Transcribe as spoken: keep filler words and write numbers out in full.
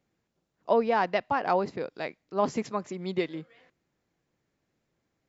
oh ya that part I always failed like lost six marks immediately